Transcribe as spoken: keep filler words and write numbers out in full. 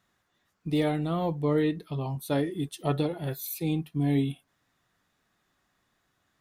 They are now buried alongside each other at Saint Mary.